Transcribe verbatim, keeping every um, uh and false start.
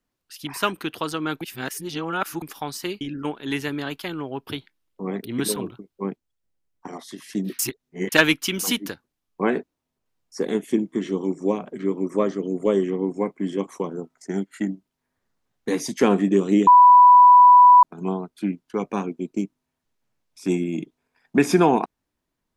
Parce qu'il me semble que Trois hommes et un couteau, un C G-là, film français, ils l'ont, les Américains l'ont repris. Ouais, il me semble. Repris, ouais. Alors ce film. C'est, c'est avec Tim Seat. Ouais. C'est un film que je revois, je revois, je revois et je revois plusieurs fois. Donc c'est un film. Et si tu as envie de rire, non, tu tu vas pas regretter. C'est. Mais sinon,